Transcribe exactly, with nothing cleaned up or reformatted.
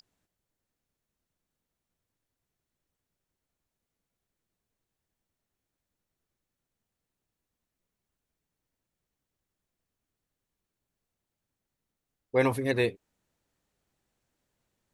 Bueno, fíjate,